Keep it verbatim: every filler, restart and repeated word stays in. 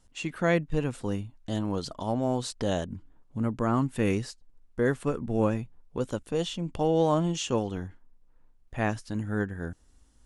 She cried pitifully and was almost dead when a brown-faced, barefoot boy with a fishing pole on his shoulder passed and heard her.